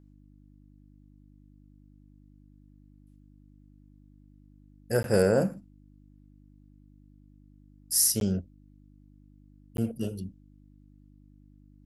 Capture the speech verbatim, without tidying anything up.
Aham. Sim, entendi.